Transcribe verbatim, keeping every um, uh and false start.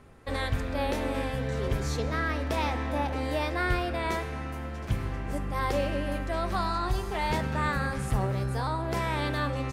なんて気にしないでって言えないで二人途方に暮れたそれぞれ